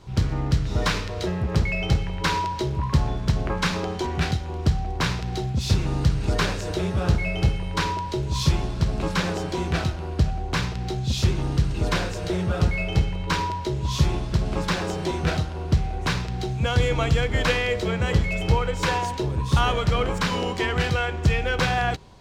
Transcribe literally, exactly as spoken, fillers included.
Now in my younger days when I used to sport a shack, I would go to school, carry lunch in a bag.